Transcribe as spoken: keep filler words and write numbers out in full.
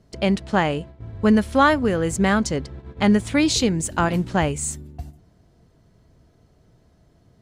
end play, when the flywheel is mounted and the three shims are in place.